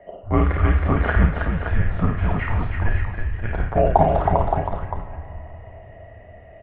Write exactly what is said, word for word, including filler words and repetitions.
Malgré sa créativité et sa virtuosité, il n'était pas encore encore encore.